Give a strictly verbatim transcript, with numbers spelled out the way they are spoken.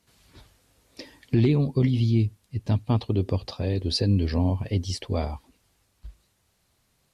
Léon Olivier est un peintre de portraits, de scènes de genre et d'histoire.